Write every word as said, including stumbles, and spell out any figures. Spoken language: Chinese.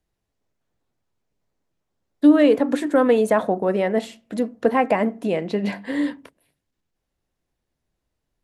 对，它不是专门一家火锅店，那是不就不太敢点这种。